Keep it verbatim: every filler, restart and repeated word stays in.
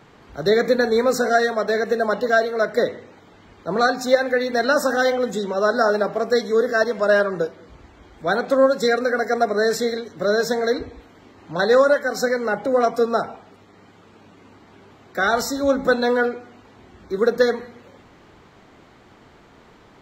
അദ്ദേഹത്തിന്റെ നിയമസഹായം, അദ്ദേഹത്തിന്റെ മറ്റു കാര്യങ്ങളൊക്കെ നമ്മളാൽ ചെയ്യാൻ കഴിയുന്ന എല്ലാ സഹായങ്ങളും ചെയ്യും. അതല്ല, അതിനപ്പുറത്തേക്ക് ഒരു കാര്യം പറയാനുണ്ട്. വനത്തോട് ചേർന്ന് കിടക്കുന്ന പ്രദേശങ്ങളിൽ മലയോര കർഷകൻ നട്ടുവളർത്തുന്ന കാർഷിക ഉൽപ്പന്നങ്ങൾ ഇവിടുത്തെ